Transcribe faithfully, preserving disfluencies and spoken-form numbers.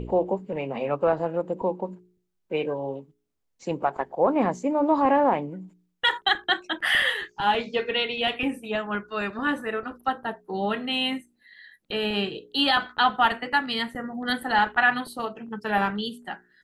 coco, que me imagino que va a ser arroz de coco, pero sin patacones, así no nos hará daño. Ay, yo creería que sí, amor, podemos hacer unos patacones eh, y a- aparte también hacemos una ensalada para nosotros, una ensalada mixta.